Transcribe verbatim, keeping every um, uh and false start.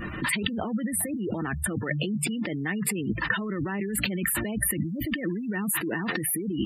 Taking over the city on October eighteenth and nineteenth, Coda riders can expect significant reroutes throughout the city.